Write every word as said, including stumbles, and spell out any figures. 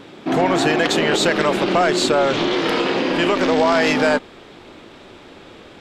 Corners here, next thing you're second off the pace. So if you look at the way that